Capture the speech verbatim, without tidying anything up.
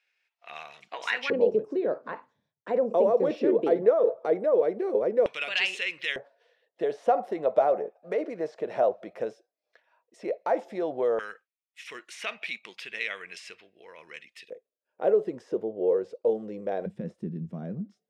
Um, oh, I want to make it clear. I, I don't think oh, I'm there with should you. be. I know, I know, I know, I know. But, but I'm just I, saying there, there's something about it. Maybe this could help because, see, I feel we're, for some people today are in a civil war already today. I don't think civil wars only manifested in violence.